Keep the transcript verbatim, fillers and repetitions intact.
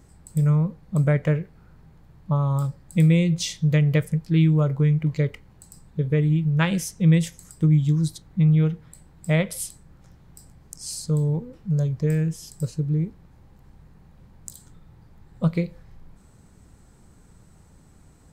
you know a better uh, image, then definitely you are going to get a very nice image to be used in your ads. So like this possibly. Okay,